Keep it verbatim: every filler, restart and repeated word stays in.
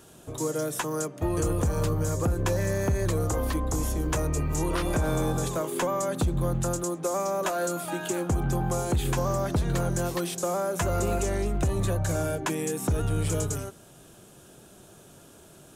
Coração é puro, eu tenho minha bandeira, eu não fico em cima do muro. É, nós tá forte, contando dólar, eu fiquei muito mais forte com a minha gostosa. Ninguém entende a cabeça de um jovem.